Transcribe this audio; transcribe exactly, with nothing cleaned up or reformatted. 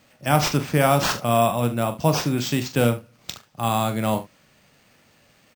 Erste Vers äh, in der Apostelgeschichte, äh, genau.